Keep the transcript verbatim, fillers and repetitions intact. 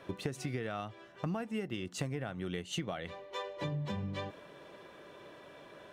ကိုဖျက်ဆီးခဲ့တာအမိုက်တရက်တွေခြံခဲ့တာမျိုးလည်းရှိပါတယ်